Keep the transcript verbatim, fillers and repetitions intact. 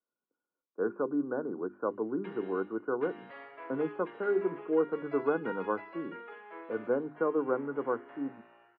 There shall be many which shall believe the words which are written, and they shall carry them forth unto the remnant of our seed. And then shall the remnant of our seed